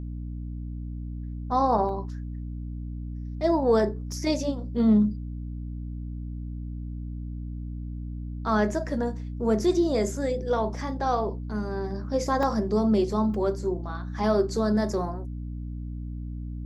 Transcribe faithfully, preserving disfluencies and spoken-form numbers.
哦，哎，我最近嗯。啊，这可能我最近也是老看到，嗯、会刷到很多美妆博主嘛，还有做那种